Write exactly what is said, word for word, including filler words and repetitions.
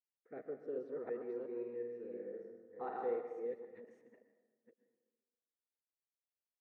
preferences for video games or hot takes.